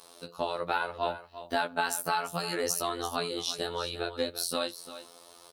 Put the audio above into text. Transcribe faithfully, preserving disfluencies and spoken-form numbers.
کاربرها در بسترهای رسانه‌های اجتماعی و وبسایت